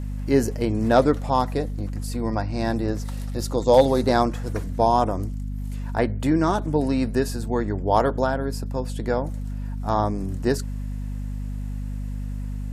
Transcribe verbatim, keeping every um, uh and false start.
is another pocket. You can see where my hand is. This goes all the way down to the bottom. I do not believe this is where your water bladder is supposed to go. Um, this